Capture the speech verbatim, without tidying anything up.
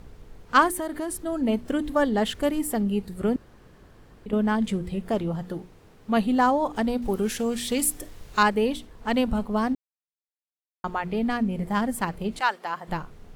આ સરઘસનું નેતૃત્વ લશ્કરી સંગીત વૃંદના જૂથે કર્યું હતું. મહિલાઓ અને પુરુષો શિસ્ત, આદેશ અને ભગવાન માટેના નિર્ધાર સાથે ચાલતા હતા.